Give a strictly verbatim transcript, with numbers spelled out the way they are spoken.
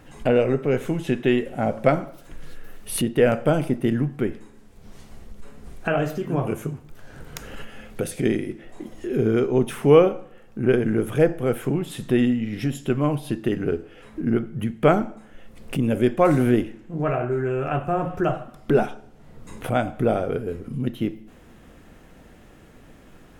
Alors le pré-fou, c'était un pain, c'était un pain qui était loupé. Alors explique-moi. Le pré-fou. Parce que euh, autrefois, le, le vrai pré-fou, c'était justement c'était le, le, du pain qui n'avait pas levé. Voilà, le, le, un pain plat. Plat. Enfin, plat, euh, moitié.